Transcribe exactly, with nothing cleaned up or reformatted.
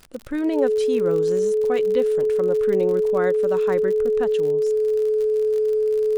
The pruning of tea roses is quite different from the pruning required for the hybrid perpetuals.